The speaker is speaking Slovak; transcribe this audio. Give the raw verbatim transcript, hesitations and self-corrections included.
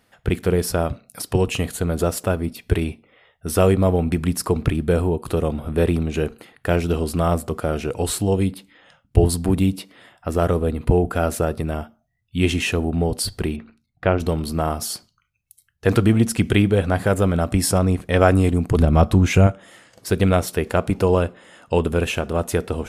pri ktorej sa spoločne chceme zastaviť pri zaujímavom biblickom príbehu, o ktorom verím, že každého z nás dokáže osloviť, povzbudiť a zároveň poukázať na Ježišovu moc pri každom z nás. Tento biblický príbeh nachádzame napísaný v Evanjelium podľa Matúša v sedemnástej kapitole od verša dvadsiateho